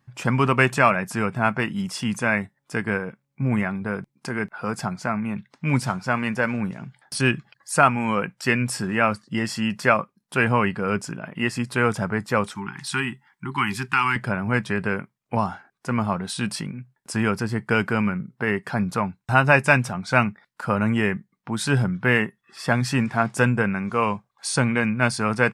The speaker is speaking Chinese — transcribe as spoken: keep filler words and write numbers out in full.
全部都被叫来，只有他被遗弃在这个牧羊的这个禾场上面，牧场上面在牧羊。是撒母耳坚持要耶西叫最后一个儿子来，耶西最后才被叫出来。所以如果你是大卫，可能会觉得哇，这么好的事情只有这些哥哥们被看中，他在战场上可能也不是很被相信他真的能够胜任那时候在